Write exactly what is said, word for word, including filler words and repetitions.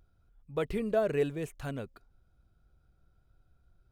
Bathinda railway स्थानक